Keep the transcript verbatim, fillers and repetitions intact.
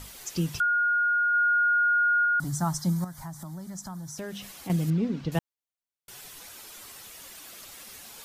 Austin York has the latest on the search and the new development.